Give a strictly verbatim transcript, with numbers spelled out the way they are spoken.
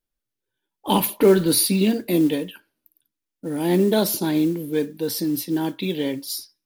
After the season ended, Randa signed with the Cincinnati Reds.